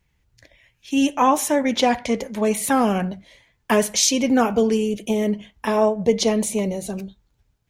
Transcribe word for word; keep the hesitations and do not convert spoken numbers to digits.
He also rejected Vuisson, as she did not believe in Albigensianism.